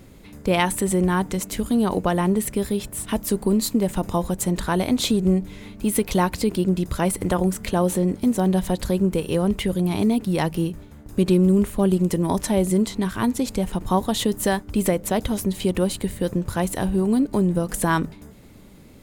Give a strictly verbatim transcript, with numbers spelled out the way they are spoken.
Der erste Senat des Thüringer Oberlandesgerichts hat zugunsten der Verbraucherzentrale entschieden. Diese klagte gegen die Preisänderungsklauseln in Sonderverträgen der E.ON Thüringer Energie A G. Mit dem nun vorliegenden Urteil sind nach Ansicht der Verbraucherschützer die seit zweitausendvier durchgeführten Preiserhöhungen unwirksam.